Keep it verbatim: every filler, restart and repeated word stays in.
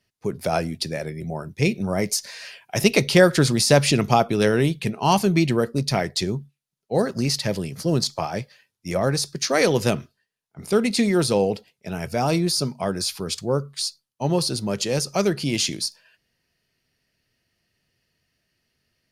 put value to that anymore. And Peyton writes, I think a character's reception and popularity can often be directly tied to, or at least heavily influenced by, the artist's portrayal of them. I'm thirty-two years old, and I value some artists' first works almost as much as other key issues.